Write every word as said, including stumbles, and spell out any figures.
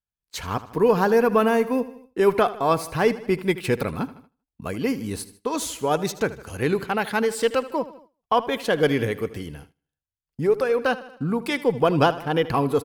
छाप्रो हालेर बनाएको एउटा अस्थायी पिकनिक क्षेत्रमा मैले यस्तो स्वादिष्ट घरेलु खाना खाने सेटअपको अपेक्षा गरिरहेको थिइनँ। यो त एउटा लुकेको बनभात खाने ठाउँ जस्तो